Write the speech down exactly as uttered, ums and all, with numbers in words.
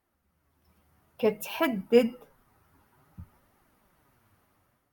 كتحدد